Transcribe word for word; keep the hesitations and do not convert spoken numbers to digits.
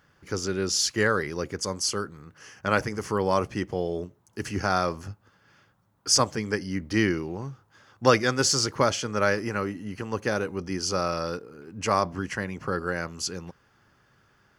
because it is scary, like it's uncertain. And I think that for a lot of people, if you have something that you do, like, and this is a question that I, you know, you can look at it with these uh, job retraining programs in